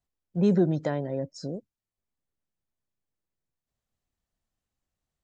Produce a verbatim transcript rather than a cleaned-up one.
リブみたいなやつ。